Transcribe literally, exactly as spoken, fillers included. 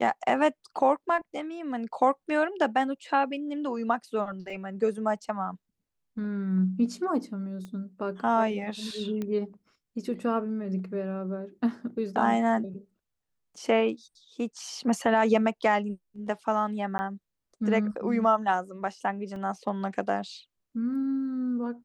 Ya evet, korkmak demeyeyim, hani korkmuyorum da ben uçağa bindiğimde uyumak zorundayım. Hani gözümü açamam. Hmm, hiç mi açamıyorsun? Bak bu önemli bir Hayır. bilgi. Hiç uçağa binmedik beraber. O yüzden Aynen, bilmiyorum. şey, hiç mesela yemek geldiğinde falan yemem. Direkt Hmm. uyumam lazım başlangıcından sonuna kadar. Hmm, bak